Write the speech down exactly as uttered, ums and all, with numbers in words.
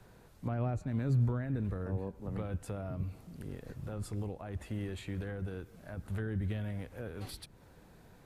My last name is Brandenburg, oh, well, but um, yeah, that was a little I T issue there that at the very beginning, it's